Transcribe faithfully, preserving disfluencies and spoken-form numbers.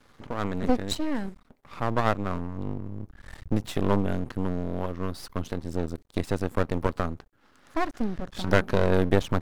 oamenii de care... ce? Habar n-am. Nici lumea încă nu a ajuns să conștientizeze că chestia asta e foarte importantă. Foarte important. Și dacă iubești